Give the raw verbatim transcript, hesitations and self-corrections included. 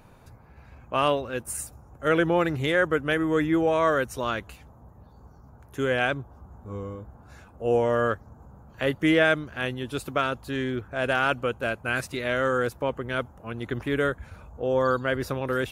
Well, it's early morning here, but maybe where you are it's like two A M uh, or eight P M and you're just about to head out, but that nasty error is popping up on your computer, or maybe some other issue.